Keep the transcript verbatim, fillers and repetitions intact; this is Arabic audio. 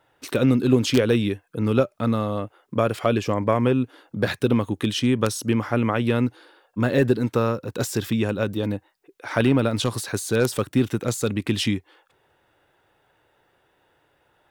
كأنه نقلن شي علي إنه لأ أنا بعرف حالي شو عم بعمل، بحترمك وكل شي، بس بمحل معين ما قادر أنت تأثر فيه هالقد. يعني حليمة لأن شخص حساس فكتير تتأثر بكل شي.